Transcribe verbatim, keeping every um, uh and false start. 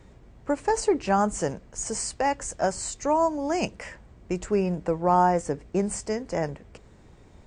Professor Johnson suspects a strong link between the rise of instant and